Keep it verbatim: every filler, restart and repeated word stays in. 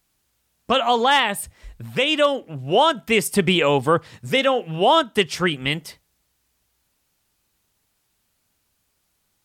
But alas, they don't want this to be over. They don't want the treatment.